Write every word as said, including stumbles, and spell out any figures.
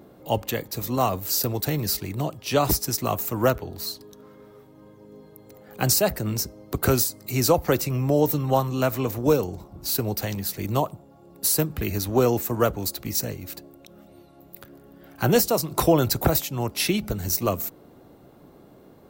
object of love simultaneously, not just his love for rebels. And second, because he's operating more than one level of will simultaneously, not simply his will for rebels to be saved. And this doesn't call into question or cheapen his love